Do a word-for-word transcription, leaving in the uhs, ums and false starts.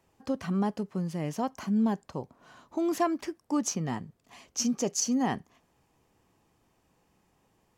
단마토 본사에서 단마토, 홍삼 특구 진한, 진짜 진한